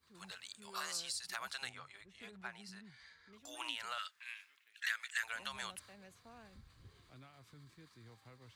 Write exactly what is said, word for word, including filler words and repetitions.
问的理由。但是其实台湾真的有有有一个判例是五年了，嗯，两两个人都没有。